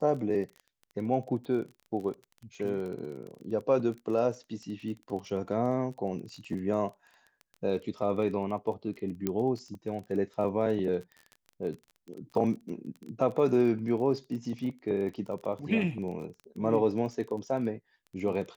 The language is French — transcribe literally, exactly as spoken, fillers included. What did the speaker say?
stable et, et moins coûteux pour eux. Ok. Je, il n'y a pas de place spécifique pour chacun. Quand, si tu viens, euh, tu travailles dans n'importe quel bureau, si tu es en télétravail, euh, euh, ton- t'as pas de bureau spécifique euh, qui t'appartient. Oui, Bon, euh, oui. malheureusement, c'est comme ça, mais j'aurais